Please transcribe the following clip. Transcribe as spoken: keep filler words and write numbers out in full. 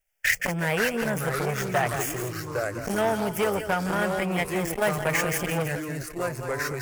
что наивно заблуждались. К новому делу команда не отнеслась большой серьезностью.